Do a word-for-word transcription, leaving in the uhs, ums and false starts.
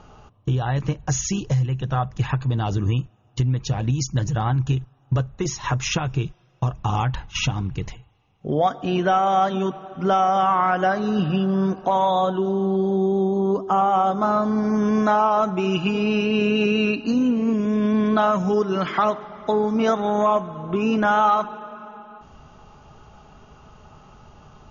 ये आयतें अस्सी अहले किताब के हक में नाज़िल हुई, जिनमें चालीस नजरान के, बत्तीस हबशा के और आठ शाम के थे। وَإِذَا يُتْلَى عَلَيْهِمْ قَالُوا آمَنَّا بِهِ إِنَّهُ الْحَقُّ مِنْ رَبِّنَا